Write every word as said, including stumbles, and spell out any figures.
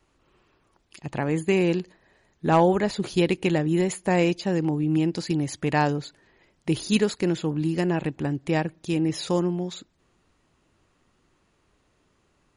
A través de él, la obra sugiere que la vida está hecha de movimientos inesperados, de giros que nos obligan a replantear quiénes somos